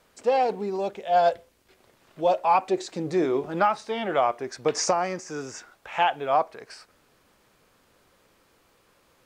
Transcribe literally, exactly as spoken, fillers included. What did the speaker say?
Instead, we look at what optics can do, and not standard optics, but science's patented optics.